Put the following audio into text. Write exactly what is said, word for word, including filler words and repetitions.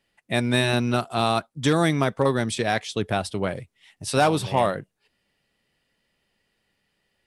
And then uh, during my program, she actually passed away. And so that was oh, hard.